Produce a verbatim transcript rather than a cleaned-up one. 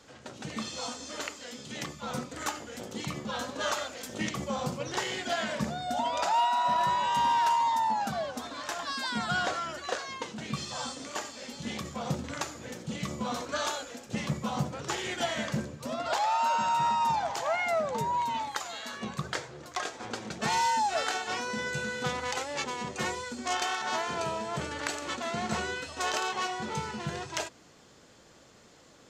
Keep on moving, keep on grooving, keep on loving, keep on believing. Keep on moving, keep on grooving, keep on loving, keep on believing.